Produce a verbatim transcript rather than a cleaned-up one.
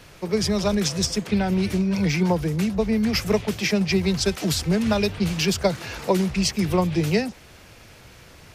związanych z dyscyplinami zimowymi, bowiem już w roku tysiąc dziewięćset ósmym na letnich Igrzyskach Olimpijskich w Londynie